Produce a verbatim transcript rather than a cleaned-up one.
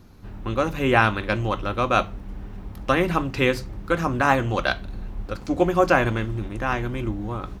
มันก็พยายามเหมือนกันหมดแล้วก็แบบตอนที่ทำเทสก็ทำได้กันหมดอะแต่กูก็ไม่เข้าใจทำไมมันถึงไม่ได้ก็ไม่รู้อะ